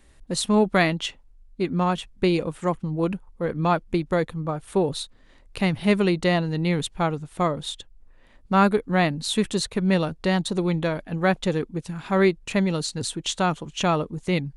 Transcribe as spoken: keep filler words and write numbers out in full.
A small branch, it might be of rotten wood, or it might be broken by force, came heavily down in the nearest part of the forest. Margaret ran, swift as Camilla, down to the window and rapped at it with a hurried tremulousness which startled Charlotte within.